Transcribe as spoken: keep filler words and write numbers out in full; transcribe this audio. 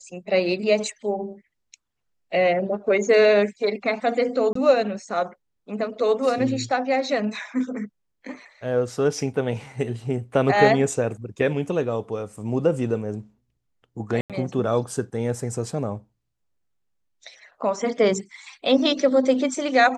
assim, pra ele é tipo, é uma coisa que ele quer fazer todo ano, sabe? Então todo ano a gente Sim. tá viajando. É, eu sou assim também. Ele tá no É, caminho certo, porque é muito legal, pô. é- Muda a vida mesmo. O ganho mesmo, cultural que você tem é sensacional. com certeza. Henrique, eu vou ter que desligar